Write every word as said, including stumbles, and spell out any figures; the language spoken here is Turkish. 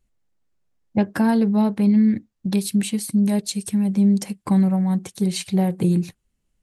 Ya galiba benim geçmişe sünger çekemediğim tek konu romantik ilişkiler değil.